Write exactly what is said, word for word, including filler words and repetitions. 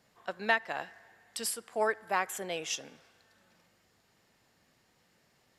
of Mecca to support vaccination.